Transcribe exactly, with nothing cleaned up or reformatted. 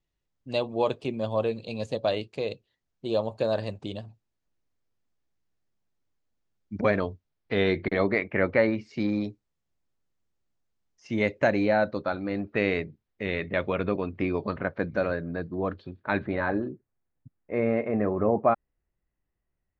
networking mejor en, en ese país que, digamos que en Argentina. Bueno, eh, creo que, creo que ahí sí, sí estaría totalmente eh, de acuerdo contigo con respecto a lo del networking. Al final, eh, en Europa